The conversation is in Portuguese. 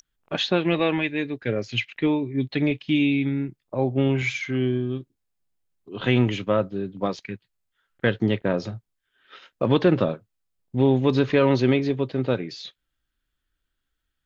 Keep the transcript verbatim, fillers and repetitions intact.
Acho que estás-me a dar uma ideia do caraças, porque eu, eu tenho aqui hum, alguns eh, rings vá, de, de basquete perto da minha casa. Ah, vou tentar. Vou, vou desafiar uns amigos e vou tentar isso.